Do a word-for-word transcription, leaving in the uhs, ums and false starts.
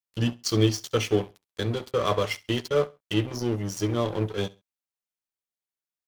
blieb zunächst verschont, endete aber später, ebenso wie Singer und El